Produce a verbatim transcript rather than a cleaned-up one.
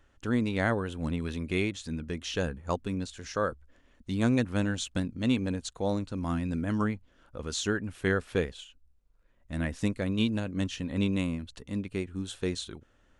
During the hours when he was engaged in the big shed helping Mister Sharp, the young inventor spent many minutes calling to mind the memory of a certain fair face, and I think I need not mention any names to indicate whose face it was.